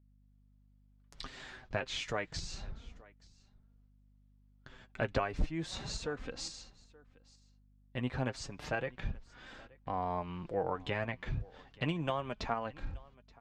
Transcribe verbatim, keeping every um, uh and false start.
that strikes a diffuse surface, any kind of synthetic um, or organic, any non-metallic